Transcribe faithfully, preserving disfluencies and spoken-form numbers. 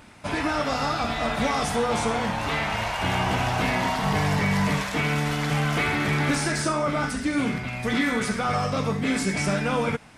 Big round of applause for us, right? This next song we're about to do for you is about our love of music, so I know every